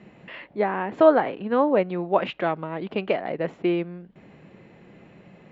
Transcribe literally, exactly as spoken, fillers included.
ya so like you know when you watch drama you can get like the same